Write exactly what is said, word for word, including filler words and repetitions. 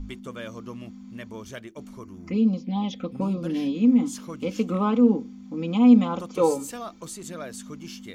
bytového domu nebo řady obchodů. Ты не знаешь, какое у меня имя? Я тебе говорю, у меня имя Артём. Toto zcela osiřelé schodiště